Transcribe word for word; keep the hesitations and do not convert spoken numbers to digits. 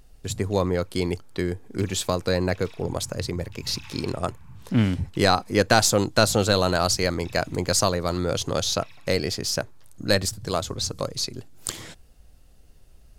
Tietysti huomio kiinnittyy Yhdysvaltojen näkökulmasta esimerkiksi Kiinaan. Mm. Ja, ja tässä, on, tässä on sellainen asia, minkä, minkä Sullivan myös noissa eilisissä lehdistötilaisuudessa toi esille.